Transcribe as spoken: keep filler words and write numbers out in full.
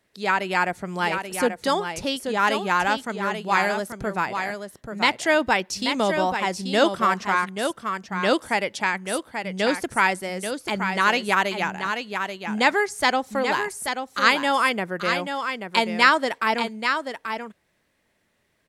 yada yada from life. Yada, yada so don't life. take so yada don't yada take from yada your wireless from provider. Your wireless provider. Metro by T-Mobile has T-Mobile no contract, no contract, no credit check, no credit, no checks, surprises, no surprises, and not a yada yada, not a yada yada. Never settle for never less. Settle for I less. know I never do. I know I never and do. And now that I don't, and now that I don't.